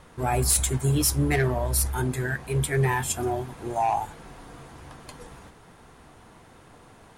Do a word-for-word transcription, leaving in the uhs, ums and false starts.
Rights to these minerals under international law.